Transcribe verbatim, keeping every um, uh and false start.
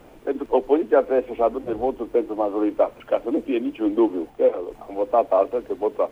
Pentru că opoziția trebuie să-și aduce votul pentru majoritate. Și ca să nu fie niciun dubiu că am votat altfel, că votul